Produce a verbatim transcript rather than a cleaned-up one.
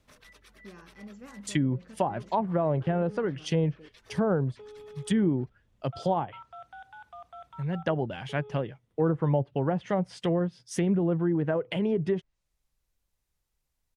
to five. Offer valid in Canada, subject to change. Terms do apply. And that double dash, I tell you. Order from multiple restaurants, stores, same delivery without any additional